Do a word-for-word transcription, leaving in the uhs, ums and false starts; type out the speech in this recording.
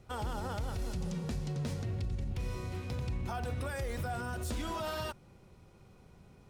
How the clay that you are.